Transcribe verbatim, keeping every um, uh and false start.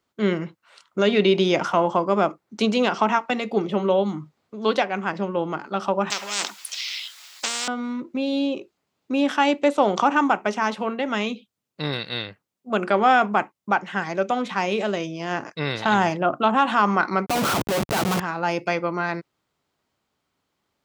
อืม แล้วอยู่ดี ๆ อะ เขา เขาก็แบบ จริง ๆ อะ เขาทักไปในกลุ่มชมรม รู้จักกันผ่านชมรมอะ แล้วเขาก็ ทักว่า "เอ่อ มี มีใครไปส่งเขาทำบัตรประชาชนได้ไหม?" อืม ๆ เหมือนกับว่า บัตร บัตรหายแล้วต้องใช้ อะไรอย่างเงี้ย อืใช่ ม ๆ แล้ว แล้วถ้าทำอะ มัน ต้องขับรถ จากมหาลัยไปประมาณ